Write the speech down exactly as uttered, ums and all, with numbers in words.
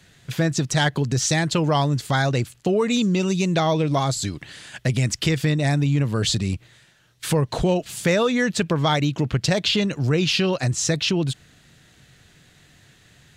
Offensive tackle DeSanto Rollins filed a forty million dollars lawsuit against Kiffin and the university for, quote, failure to provide equal protection, racial, and sexual discrimination.